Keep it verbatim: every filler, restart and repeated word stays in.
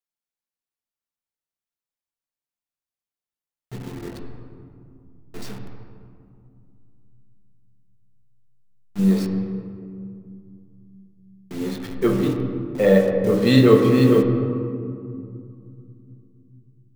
Isso. Isso. Eu vi, é, eu vi, eu vi, eu